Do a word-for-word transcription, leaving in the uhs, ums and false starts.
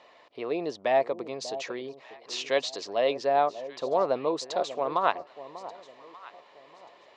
He leaned his back up against a tree and stretched his legs out till one of them most touched one of mine.